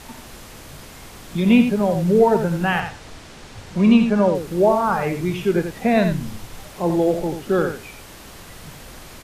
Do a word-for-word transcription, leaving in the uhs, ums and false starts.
You need to know more than that. We need to know why we should attend a local church.